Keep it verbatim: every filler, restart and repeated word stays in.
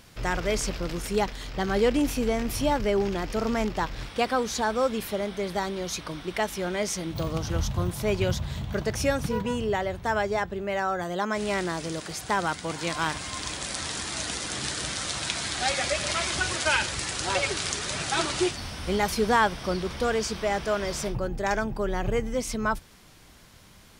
Tarde se producía la mayor incidencia de una tormenta que ha causado diferentes daños y complicaciones en todos los concellos. Protección Civil alertaba ya a primera hora de la mañana de lo que estaba por llegar. En la ciudad, conductores y peatones se encontraron con la red de semáforos